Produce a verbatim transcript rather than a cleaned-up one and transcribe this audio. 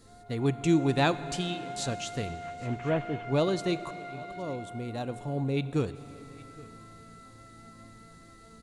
They would do without tea and such things, and dress as well as they could in clothes made out of homemade goods.